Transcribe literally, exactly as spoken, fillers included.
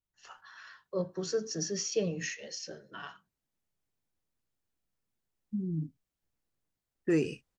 而不是只是限于学生啦。嗯，对，